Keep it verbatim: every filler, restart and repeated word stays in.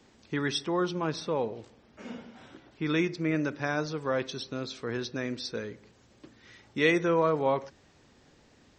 He restores my soul. He leads me in the paths of righteousness for his name's sake. Yea, though I walk